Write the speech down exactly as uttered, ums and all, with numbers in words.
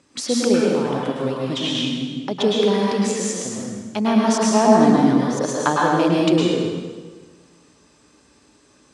Simply part of a great machine, a gigantic system, and I must run my mills as other men do.